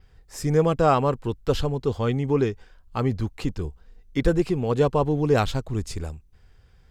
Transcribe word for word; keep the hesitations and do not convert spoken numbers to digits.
সিনেমাটা আমার প্রত্যাশামতো হয়নি বলে আমি দুঃখিত। এটা দেখে মজা পাবো বলে আশা করেছিলাম।